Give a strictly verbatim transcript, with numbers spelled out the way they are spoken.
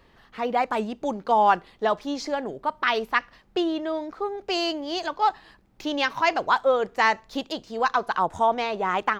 ให้ได้ไปญี่ปุ่นก่อนแล้วพี่เชื่อหนูก็ไปสักปีนึงครึ่งปีอย่างนี้แล้วก็ทีเนี้ยค่อยแบบว่าเออจะคิดอีกทีว่าเอาจะเอาพ่อแม่ย้ายต่าง